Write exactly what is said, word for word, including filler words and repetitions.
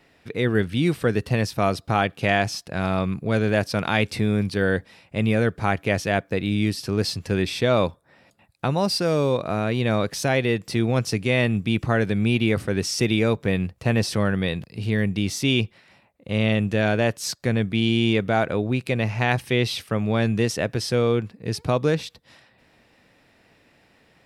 a review for the Tennis Files podcast, um, whether that's on iTunes or any other podcast app that you use to listen to the show. I'm also, uh, you know, excited to once again be part of the media for the City Open tennis tournament here in D C, and uh, that's going to be about a week and a half-ish from when this episode is published.